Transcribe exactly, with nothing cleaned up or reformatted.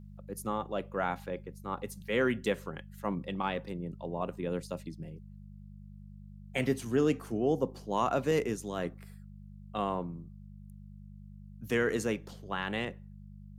It's not like graphic. It's not, it's very different from, in my opinion, a lot of the other stuff he's made. And it's really cool. The plot of it is like, um, there is a planet